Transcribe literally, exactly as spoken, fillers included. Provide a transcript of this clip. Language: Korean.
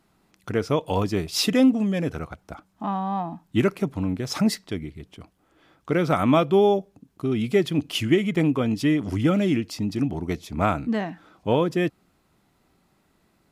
그래서 어제 실행 국면에 들어갔다. 아. 이렇게 보는 게 상식적이겠죠. 그래서 아마도 그 이게 좀 기획이 된 건지 우연의 일치인지는 모르겠지만 네. 어제